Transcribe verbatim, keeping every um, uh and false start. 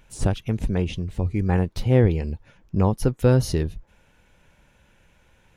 such information for humanitarian, not subversive,